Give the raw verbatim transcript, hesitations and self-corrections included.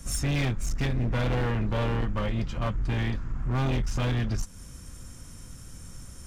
see it's getting better and better by each update. Really excited to see